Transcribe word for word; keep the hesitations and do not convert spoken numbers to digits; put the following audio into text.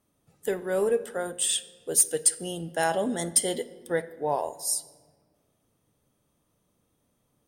The road approach was between battlemented brick walls.